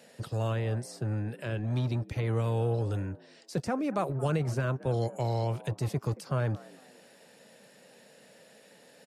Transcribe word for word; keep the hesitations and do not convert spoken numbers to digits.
clients and, and meeting payroll. And so tell me about one example of a difficult time.